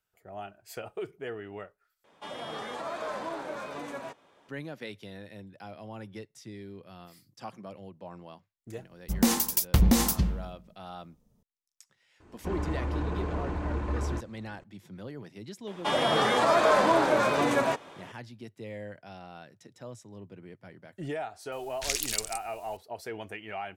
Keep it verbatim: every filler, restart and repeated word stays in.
Carolina. So there we were. Bring up Aiken, and I, I want to get to um, talking about Old Barnwell. Yeah. You know, that you're the author of. Um, before we do that, can you give our, our listeners that may not be familiar with you just a little bit about yeah, how'd you get there? Uh, t- tell us a little bit about your background. Yeah. So, well, you know, I, I'll, I'll say one thing. You know, I